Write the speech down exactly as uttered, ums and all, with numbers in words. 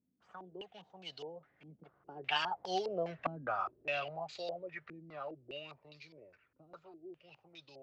do consumidor entre pagar ou não pagar. É uma forma de premiar o bom atendimento. Caso o consumidor